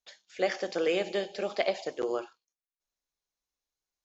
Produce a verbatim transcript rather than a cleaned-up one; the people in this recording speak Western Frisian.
Flechtet de leafde troch de efterdoar.